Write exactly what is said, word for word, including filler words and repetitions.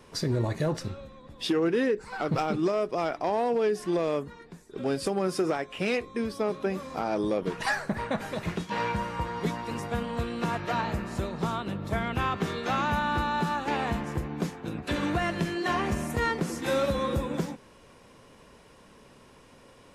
singer like Elton. Sure did. I, I love, I always love when someone says I can't do something, I love it. We can spend the night right, so honey, turn out the lights and do it nice and slow.